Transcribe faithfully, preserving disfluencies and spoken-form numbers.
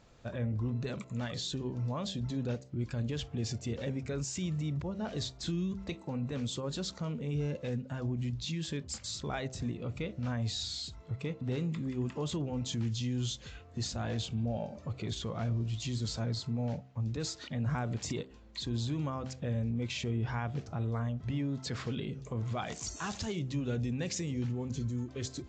and group them. Nice. So once you do that, we can just place it here, and we can see the border is too thick on them, so I'll just come in here and I would reduce it slightly. Okay, nice. Okay, then we would also want to reduce the size more. Okay, so I would reduce the size more on this and have it here. So zoom out and make sure you have it aligned beautifully. All right, after you do that, the next thing you'd want to do is to